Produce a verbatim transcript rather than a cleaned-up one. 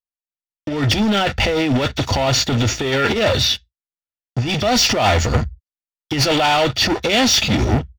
or do not pay what the cost of the fare is. The bus driver is allowed to ask you